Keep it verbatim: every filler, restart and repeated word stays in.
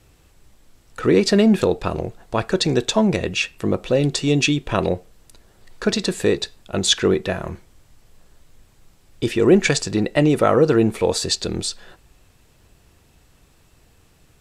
Create an infill panel by cutting the tongue edge from a plain T and G panel, cut it to fit and screw it down. If you're interested in any of our other infloor systems,